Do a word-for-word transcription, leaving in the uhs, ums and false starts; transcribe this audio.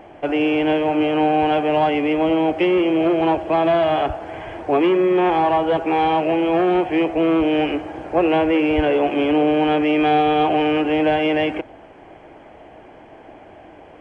الذين يؤمنون بالغيب ويقيمون الصلاة ومما رزقناهم ينفقون والذين يؤمنون بما أنزل إليك